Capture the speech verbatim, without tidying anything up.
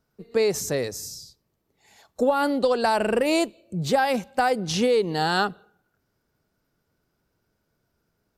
peces. Cuando la red ya está llena,